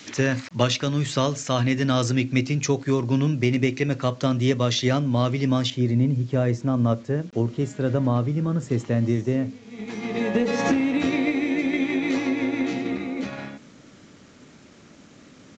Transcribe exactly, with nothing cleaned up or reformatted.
Başkan Uysal sahnede Nazım Hikmet'in "Çok yorgunum, beni bekleme kaptan" diye başlayan Mavi Liman şiirinin hikayesini anlattı. Orkestrada Mavi Liman'ı seslendirdi.